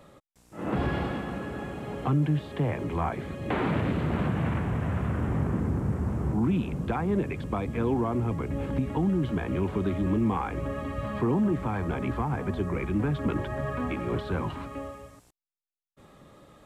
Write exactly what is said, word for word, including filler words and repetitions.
Understand life. Read Dianetics by L. Ron Hubbard, the owner's manual for the human mind. For only five ninety-five, it's a great investment in yourself.